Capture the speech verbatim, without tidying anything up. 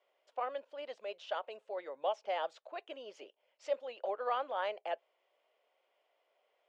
Farm and Fleet has made shopping for your must-haves quick and easy. Simply order online at